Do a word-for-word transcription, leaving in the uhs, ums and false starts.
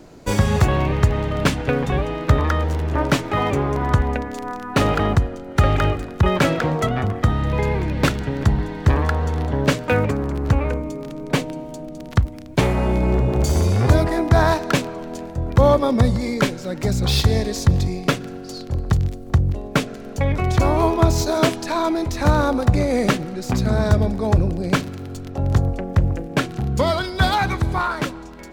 Looking back over my years, I guess I shedded some tears. I told myself time and time again, this time I'm gonna win. But another fight